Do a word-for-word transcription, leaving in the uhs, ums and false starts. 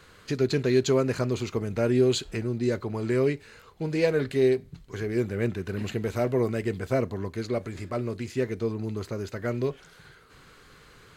siete ochenta y ocho van dejando sus comentarios en un día como el de hoy, un día en el que, pues evidentemente, tenemos que empezar por donde hay que empezar, por lo que es la principal noticia que todo el mundo está destacando.